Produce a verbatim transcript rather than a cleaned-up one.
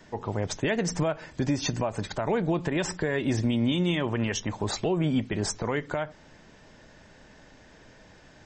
Роковые обстоятельства. две тысячи двадцать второй год. Резкое изменение внешних условий и перестройка